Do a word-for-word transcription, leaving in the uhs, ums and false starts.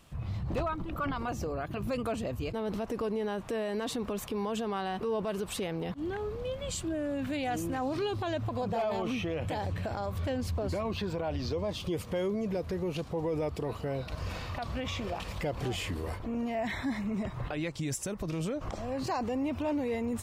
Byłam tylko na Mazurach, w Węgorzewie. Nawet dwa tygodnie nad naszym polskim morzem, ale było bardzo przyjemnie. No, mieliśmy wyjazd na urlop, ale pogoda Udało nam... się. Tak, o, w ten sposób. Udało się zrealizować, nie w pełni, dlatego że pogoda trochę... Kaprysiła. Kaprysiła. Nie, nie. A jaki jest cel podróży? Żaden, nie planuję nic.